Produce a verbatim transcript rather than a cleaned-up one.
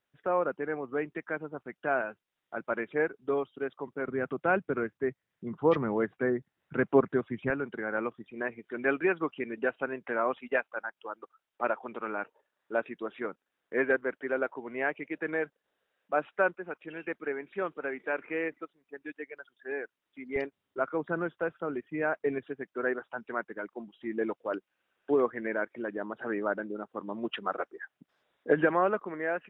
Hasta ahora tenemos veinte casas afectadas, al parecer dos, tres con pérdida total, pero este informe o este reporte oficial lo entregará a la Oficina de Gestión del Riesgo, quienes ya están enterados y ya están actuando para controlar la situación. Es de advertir a la comunidad que hay que tener bastantes acciones de prevención para evitar que estos incendios lleguen a suceder. Si bien la causa no está establecida, en este sector hay bastante material combustible, lo cual pudo generar que las llamas se avivaran de una forma mucho más rápida. El llamado a la comunidad